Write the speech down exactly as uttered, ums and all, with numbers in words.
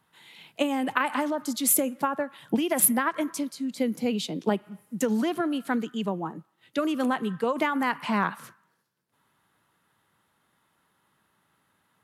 And I, I love to just say, Father, lead us not into temptation. Like, deliver me from the evil one. Don't even let me go down that path.